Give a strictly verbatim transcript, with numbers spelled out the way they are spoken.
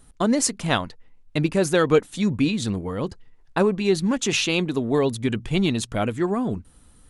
On this account, and because there are but few bees in the world, I would be as much ashamed of the world's good opinion as proud of your own.